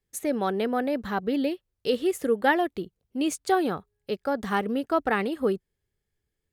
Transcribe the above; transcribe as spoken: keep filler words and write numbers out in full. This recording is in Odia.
ସେ ମନେ ମନେ ଭାବିଲେ ଏହି ଶୃଗାଳଟି ନିଶ୍ଚୟ ଏକ ଧାର୍ମିକ ପ୍ରାଣୀ ହୋଇ।